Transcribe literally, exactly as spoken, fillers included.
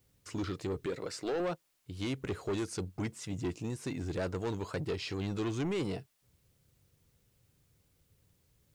слышит его первое слово, ей приходится быть свидетельницей из ряда вон выходящего недоразумения.